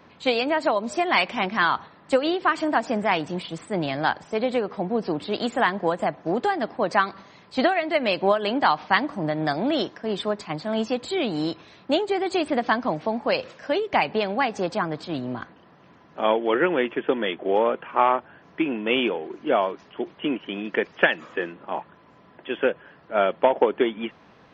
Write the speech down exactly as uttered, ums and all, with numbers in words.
是严教授，我们先来看看啊，九一发生到现在已经十四年了，随着这个恐怖组织伊斯兰国在不断的扩张，许多人对美国领导反恐的能力可以说产生了一些质疑。您觉得这次的反恐峰会可以改变外界这样的质疑吗？呃，我认为就是美国它并没有要做进行一个战争啊，就是呃，包括对伊